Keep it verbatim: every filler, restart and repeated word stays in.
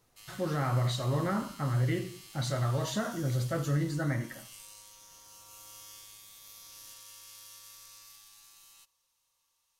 Posar a Barcelona, a Madrid, a Saragossa i als Estats Units d'Amèrica.